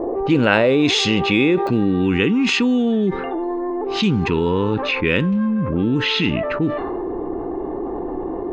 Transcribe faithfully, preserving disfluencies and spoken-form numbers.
近来始觉古人书，信着全无是处。